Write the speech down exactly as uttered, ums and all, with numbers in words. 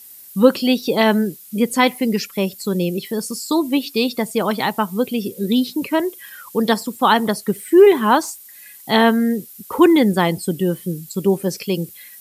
wirklich, ähm, dir Zeit für 'n Gespräch zu nehmen. Ich finde, es ist so wichtig, dass ihr euch einfach wirklich riechen könnt und dass du vor allem das Gefühl hast, ähm, Kundin sein zu dürfen, so doof es klingt.